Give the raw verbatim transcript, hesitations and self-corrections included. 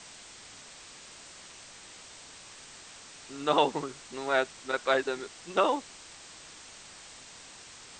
Não, não é, não é parte da minha. Não,